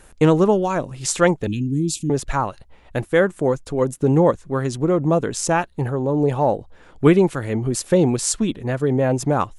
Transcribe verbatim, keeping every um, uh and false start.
In a little while he strengthened and rose from his pallet, and fared forth towards the north, where his widowed mother sat in her lonely hall, waiting for him whose fame was sweet in every man's mouth.